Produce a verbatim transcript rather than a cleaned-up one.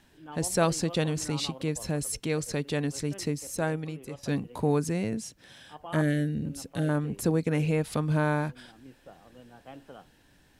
herself so generously. She gives her skill so generously to so many different causes. And um, so we're going to hear from her